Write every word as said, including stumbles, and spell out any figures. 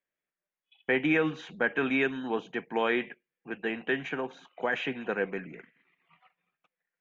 Padial's battalion was deployed with the intention of quashing the rebellion.